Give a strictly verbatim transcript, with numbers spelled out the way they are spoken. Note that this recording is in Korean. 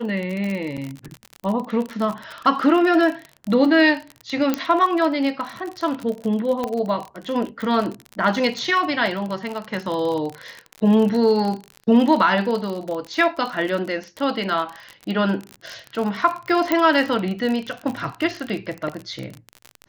네. 아 그렇구나. 아 그러면은 너는 지금 삼 학년이니까 한참 더 공부하고 막 좀 그런 나중에 취업이나 이런 거 생각해서 공부, 공부 말고도 뭐 취업과 관련된 스터디나 이런 좀 학교 생활에서 리듬이 조금 바뀔 수도 있겠다. 그치?